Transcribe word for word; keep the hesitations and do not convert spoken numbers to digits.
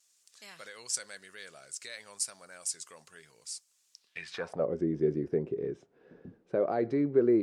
Yeah. But it also made me realise getting on someone else's Grand Prix horse is just not as easy as you think it is. So I do believe